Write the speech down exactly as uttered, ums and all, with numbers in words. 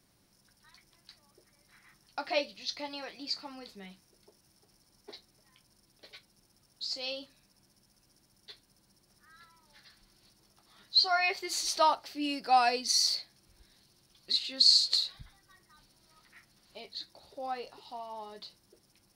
Okay, just can you at least come with me? See? Sorry if this is dark for you guys. It's just... it's quite hard.